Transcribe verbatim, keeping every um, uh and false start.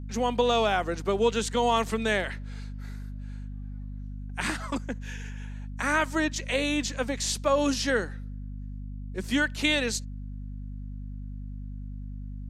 one below average, but we'll just go on from there. Average age of exposure. If your kid is